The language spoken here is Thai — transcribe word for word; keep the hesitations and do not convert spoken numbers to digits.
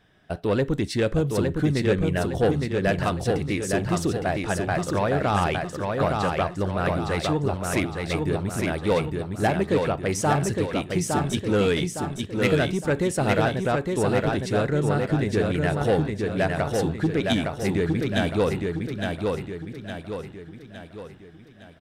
ตัวเลขผู้ติดเชื้อเพิ่มสูงขึ้นในเดือนมีนาคมและทำสถิติสูงที่สุด แปดพันแปดร้อย รายก่อนจะปรับลงมาอยู่ในช่วงหลักสิบในเดือนมิถุนายนและไม่เคยกลับไปสร้างสถิติที่สูงอีกเลยในขณะที่ประเทศสหรัฐนะครับตัวเลขผู้ติดเชื้อเริ่มมากขึ้นในเดือนมีนาคมและปรับสูงขึ้นไปอีกในเดือนมิถุนายน